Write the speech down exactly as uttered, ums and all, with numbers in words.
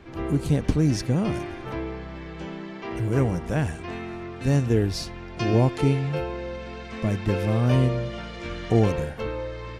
we can't please God. And we don't want that. Then there's walking by divine order.